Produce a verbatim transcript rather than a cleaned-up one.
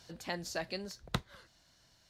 ten seconds.